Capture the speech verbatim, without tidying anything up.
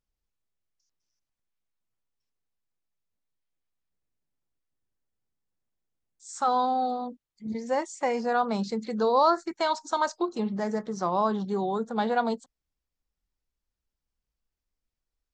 São dezesseis geralmente, entre doze e tem uns que são mais curtinhos, de dez episódios, de oito, mas geralmente